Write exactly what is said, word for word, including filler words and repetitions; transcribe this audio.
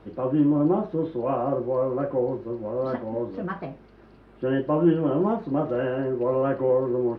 J'ai pas vu maman ce soir, voilà la cause, voilà la cause. Ce matin. Je n'ai pas vu maman ce matin, voilà la cause.